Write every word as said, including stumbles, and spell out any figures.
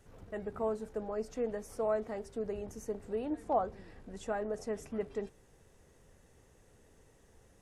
And because of the moisture in the soil, thanks to the incessant rainfall, the child must have slipped and